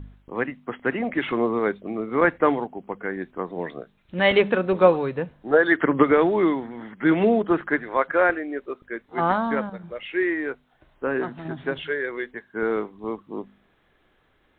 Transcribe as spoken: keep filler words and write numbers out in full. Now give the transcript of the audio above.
варить по старинке, что называется, набивать там руку, пока есть возможность. На электродуговой, да? На электродуговую, в дыму, так сказать, в окалине, так сказать, в этих пятнах на шее, да, ага. вся шея в этих, в, в,